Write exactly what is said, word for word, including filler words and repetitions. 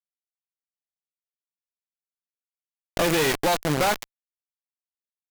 Okay, welcome back.